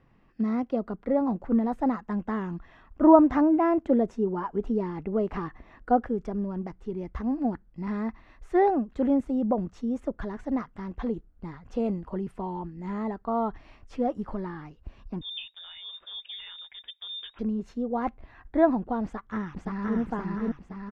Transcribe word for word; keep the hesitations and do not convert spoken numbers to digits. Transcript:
นะเกี่ยวกับเรื่องของคุณลักษณะต่างๆรวมทั้งด้านจุลชีววิทยาด้วยค่ะก็คือจำนวนแบคทีเรียทั้งหมดนะคะซึ่งจุลินทรีย์บ่งชี้สุขลักษณะการผลิตนะเช่นโคลิฟอร์มนะแล้วก็เชื้ออีโคไลอย่างชนีชี้วัดเรื่องของความสะอาดสะอาด